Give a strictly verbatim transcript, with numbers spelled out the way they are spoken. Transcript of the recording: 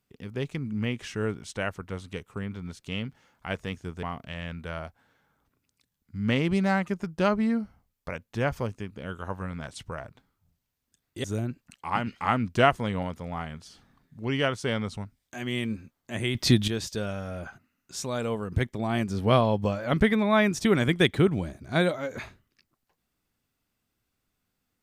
if they can make sure that Stafford doesn't get creamed in this game, I think that they out and uh, maybe not get the W, but I definitely think they're covering that spread. Is that? I'm I'm definitely going with the Lions. What do you got to say on this one? I mean, I hate to just uh, slide over and pick the Lions as well, but I'm picking the Lions too, and I think they could win. I, I